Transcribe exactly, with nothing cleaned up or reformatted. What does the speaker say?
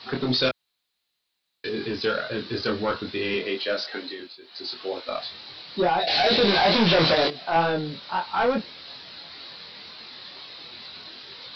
Is, is there is there work that the A H S can do to, to support that? Yeah, I, I can I can jump in. Um, I, I would